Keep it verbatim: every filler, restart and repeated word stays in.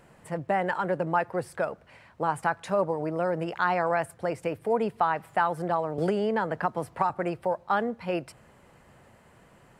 have been under the microscope. Last October, we learned the I R S placed a forty-five thousand dollar lien on the couple's property for unpaid